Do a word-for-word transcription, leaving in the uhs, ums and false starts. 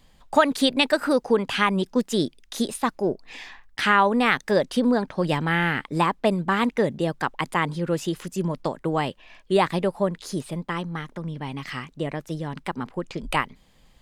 คนคิดเนี่ยก็คือคุณทานิกุจิคิซากุเขาเนี่ยเกิดที่เมืองโทยาม่าและเป็นบ้านเกิดเดียวกับอาจารย์ฮิโรชิฟูจิโมโตะด้วยอยากให้ทุกคนขีดเส้นใต้มาร์กตรงนี้ไว้นะคะเดี๋ยวเราจะย้อนกลับมาพูดถึงกัน